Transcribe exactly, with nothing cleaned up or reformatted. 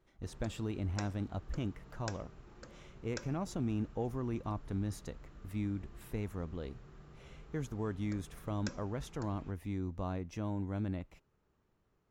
especially in having a pink color. It can also mean overly optimistic, viewed favorably. Here's the word used from a restaurant review by Joan Reminick.